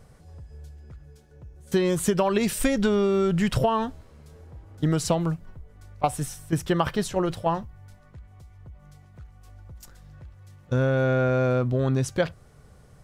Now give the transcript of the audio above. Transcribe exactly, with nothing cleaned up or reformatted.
C'est dans l'effet du trois un, il me semble. Enfin, c'est ce qui est marqué sur le trois un. Euh, bon, on espère